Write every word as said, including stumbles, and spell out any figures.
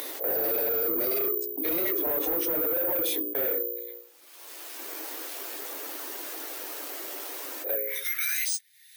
آه بيت بيت ما فيهوش ولا باب ولا شباك.